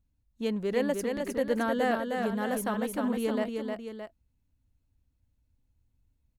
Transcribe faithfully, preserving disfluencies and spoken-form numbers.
என் விரல சுட்டுக்கிட்டதுனால என்னால சமைக்க முடியல.